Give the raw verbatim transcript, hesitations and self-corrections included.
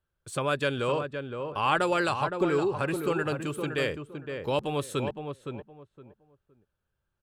సమాజంలో ఆడవాళ్ల హక్కులు హరిస్తుండడం చూస్తుంటే కోపమొస్తుంది.